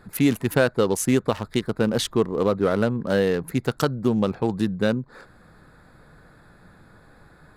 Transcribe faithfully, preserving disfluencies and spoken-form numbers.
في التفاتة بسيطة حقيقة، أشكر راديو علم، في تقدم ملحوظ جدا